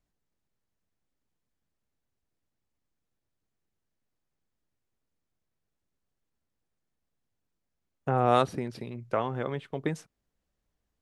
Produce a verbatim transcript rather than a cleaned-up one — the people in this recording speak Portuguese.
Ah, sim, sim. Então realmente compensa.